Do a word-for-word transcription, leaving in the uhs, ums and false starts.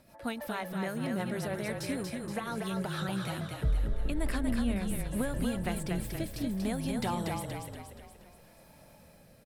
zero point five million members are there too, rallying behind them. In the coming years, we'll be investing fifty million dollars.